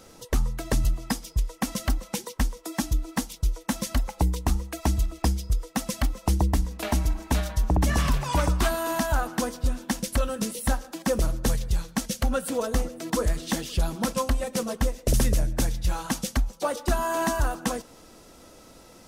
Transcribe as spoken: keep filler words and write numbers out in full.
Moto ya kemaje sina kacha. Kwacha, kwacha.